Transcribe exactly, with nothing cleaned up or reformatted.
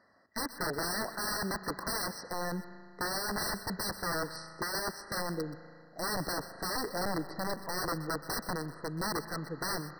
After a while, I am at the class, and there was the buffalo still standing, and both Fay and Lieutenant Arden were beckoning for me to come to them.